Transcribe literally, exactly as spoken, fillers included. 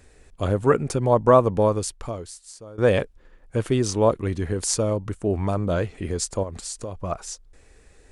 I have written to my brother by this post, so that, if he is likely to have sailed before Monday, he has time to stop us.